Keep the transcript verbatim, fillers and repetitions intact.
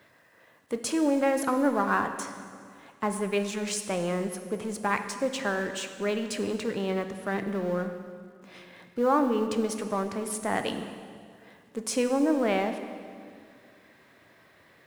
The two windows on the right, as the visitor stands with his back to the church, ready to enter in at the front door, belonging to Mister Bronte's study. The two on the left